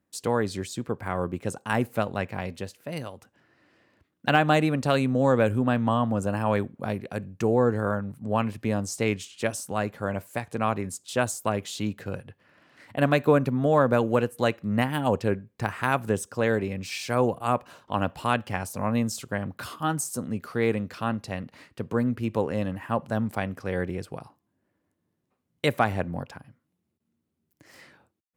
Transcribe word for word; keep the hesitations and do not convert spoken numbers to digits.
story is your superpower because I felt like I had just failed. And I might even tell you more about who my mom was and how I, I adored her and wanted to be on stage just like her and affect an audience just like she could. And I might go into more about what it's like now to, to have this clarity and show up on a podcast and on Instagram, constantly creating content to bring people in and help them find clarity as well. If I had more time.